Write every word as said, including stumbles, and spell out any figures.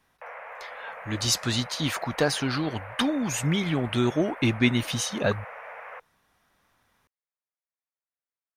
Le dispositif coûte à ce jour douze millions d'euros et bénéficie à